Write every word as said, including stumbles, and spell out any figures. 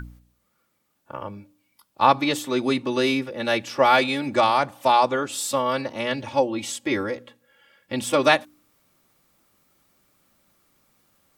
Um, obviously, we believe in a triune God, Father, Son, and Holy Spirit. And so that